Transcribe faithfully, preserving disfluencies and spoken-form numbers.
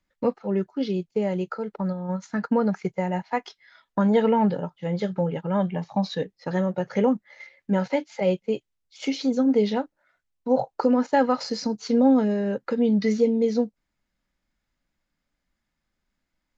Moi, pour le coup, j'ai été à l'école pendant cinq mois, donc c'était à la fac en Irlande. Alors tu vas me dire, bon, l'Irlande, la France, heu, c'est vraiment pas très loin. Mais en fait, ça a été suffisant déjà pour commencer à avoir ce sentiment, heu, comme une deuxième maison.